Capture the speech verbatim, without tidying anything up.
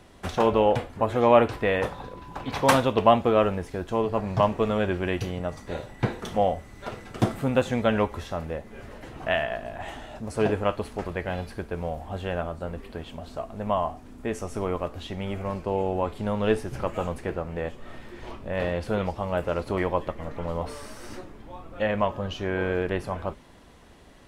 ちょうど場所が悪くていちコーナーちょっとバンプがあるんですけど、ちょうど多分バンプの上でブレーキになってもう踏んだ瞬間にロックしたんで、えーまあ、それでフラットスポットでかいの作っても走れなかったんでピットにしました。でまあペースはすごい良かったし、右フロントは昨日のレースで使ったのをつけたんで、えー、そういうのも考えたらすごい良かったかなと思います。えーまあ、今週レースワン勝って